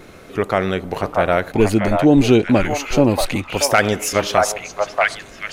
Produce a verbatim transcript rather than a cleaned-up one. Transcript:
lokalnych bohaterach. Prezydent Łomży Mariusz Chrzanowski. Powstaniec warszawski.